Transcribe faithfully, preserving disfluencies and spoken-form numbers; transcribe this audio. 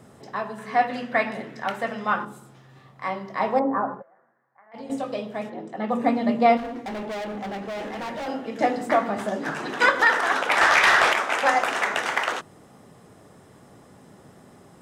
I was heavily pregnant. I was seven months. And I went out there. And I didn't stop getting pregnant. And I got pregnant again and again and again. And I don't intend to stop, my son. But